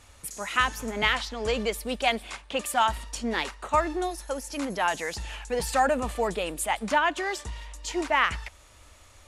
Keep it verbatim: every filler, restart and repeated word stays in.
Perhaps in the National League this weekend kicks off tonight. Cardinals hosting the Dodgers for the start of a four-game set. Dodgers two back